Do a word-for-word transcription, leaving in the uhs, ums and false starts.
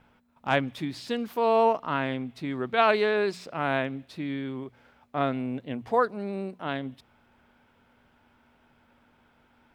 I'm too sinful, I'm too rebellious, I'm too unimportant, I'm